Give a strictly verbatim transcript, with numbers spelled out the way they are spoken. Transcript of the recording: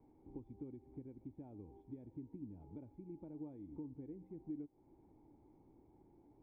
Expositores jerarquizados de Argentina, Brasil y Paraguay. Conferencias de los...